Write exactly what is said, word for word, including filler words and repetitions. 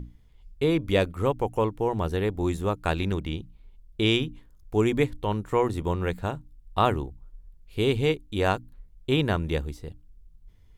এই ব্যাঘ্ৰ প্ৰকল্পৰ মাজেৰে বৈ যোৱা কালি নদী এই পৰিৱেশ তন্ত্ৰৰ জীৱনৰেখা, আৰু সেয়েহে ইয়াক এই নাম দিয়া হৈছে।